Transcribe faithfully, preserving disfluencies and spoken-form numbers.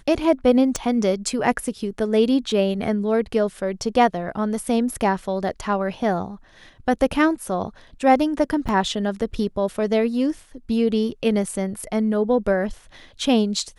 It had been intended to execute the Lady Jane and Lord Guilford together on the same scaffold at Tower Hill, but the council, dreading the compassion of the people for their youth, beauty, innocence, and noble birth, changed